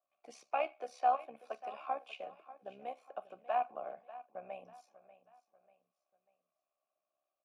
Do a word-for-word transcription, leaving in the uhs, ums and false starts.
Despite the self-inflicted hardship, the myth of the battler remains.